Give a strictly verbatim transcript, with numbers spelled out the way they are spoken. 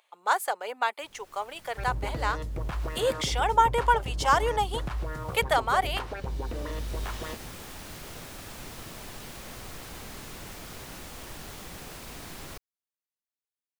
લાંબા સમય માટે ચૂકવણી કરતા પહેલા એક ક્ષણ માટે પણ વિચાર્યું નહીં કે તમારે